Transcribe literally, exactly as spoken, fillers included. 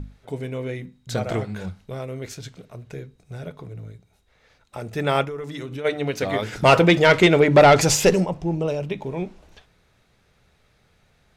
rakovinový barák. No já nevím, jak se řekne, anti, ne rakovinový, antinádorový oddělení. Má to být nějaký nový barák za sedm a půl miliardy korun.